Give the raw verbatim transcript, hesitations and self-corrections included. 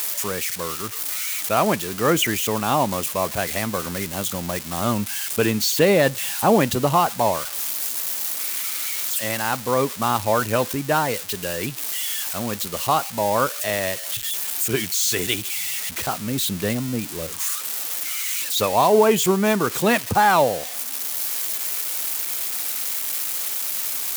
fresh burger. So I went to the grocery store and I almost bought a pack of hamburger meat and I was going to make my own. But instead, I went to the Hot Bar. And I broke my heart healthy diet today. I went to the Hot Bar at Food City and got me some damn meatloaf. So always remember Clint Powell.